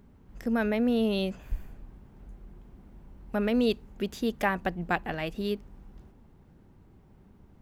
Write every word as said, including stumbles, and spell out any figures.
คือมันไม่มีมันไม่มีวิธีการปฏิบัติอะไรที่